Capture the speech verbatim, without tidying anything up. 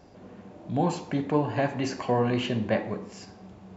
Most people have this correlation backwards.